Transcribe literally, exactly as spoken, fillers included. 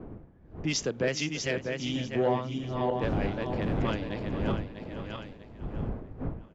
This is the best E one that I can find.